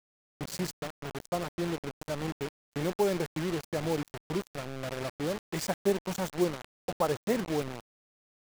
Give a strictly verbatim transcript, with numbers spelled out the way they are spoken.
insista, lo que están haciendo precisamente, si no pueden recibir este amor y se frustran en la relación, es hacer cosas buenas o parecer buenos.